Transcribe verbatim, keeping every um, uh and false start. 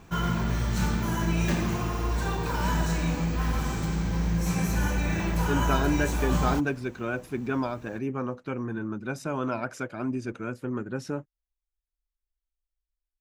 انت عندك انت عندك ذكريات في الجامعة تقريبا اكتر من المدرسة، وانا عكسك عندي ذكريات في المدرسة.